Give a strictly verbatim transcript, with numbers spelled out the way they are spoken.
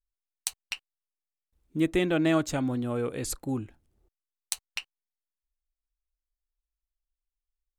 Nyithindo ne ochamo nyoyo e skul.